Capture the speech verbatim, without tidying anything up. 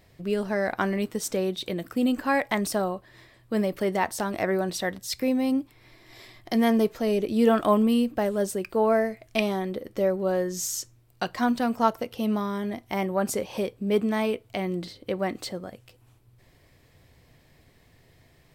wheel her underneath the stage in a cleaning cart, and so when they played that song, everyone started screaming. And then they played You Don't Own Me by Leslie Gore, and there was a countdown clock that came on, and once it hit midnight and it went to like